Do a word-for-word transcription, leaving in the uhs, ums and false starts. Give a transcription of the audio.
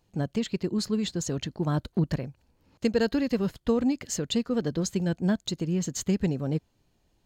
на тешките услови што се очекуваат утре. Температурите во вторник се очекува да достигнат над четириесет степени во некои